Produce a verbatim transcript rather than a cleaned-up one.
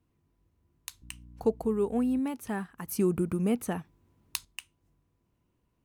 Kòkòrò oyin mẹ́ta àti òdòdó mẹ́ta.